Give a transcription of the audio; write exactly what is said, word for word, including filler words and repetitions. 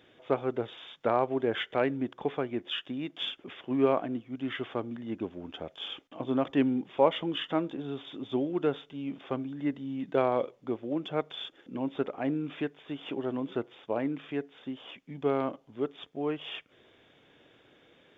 Sache, dass da, wo der Stein mit Koffer jetzt steht, früher eine jüdische Familie gewohnt hat. Also nach dem Forschungsstand ist es so, dass die Familie, die da gewohnt hat, neunzehnhunderteinundvierzig oder neunzehnhundertzweiundvierzig über Würzburg